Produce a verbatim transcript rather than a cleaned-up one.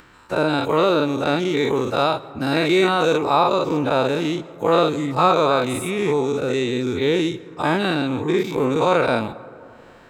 ತನ್ನ ಕೊಳಲನ್ನು ತನಗೆ ಕೊಡುತ್ತಾ, ನನಗೇನಾದರೂ ಆಪತ್ತುಂಟಾದಲ್ಲಿ ಕೊಳಲು ವಿಭಾಗವಾಗಿ ಸೀರಿ ಹೋಗುತ್ತದೆ ಎಂದು ಹೇಳಿ ಅಣ್ಣನನ್ನು ಹುಡುಕಿಕೊಂಡು ಹೊರಟನು.